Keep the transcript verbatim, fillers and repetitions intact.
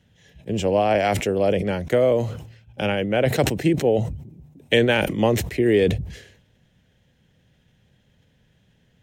in July after letting that go. And I met a couple people in that month period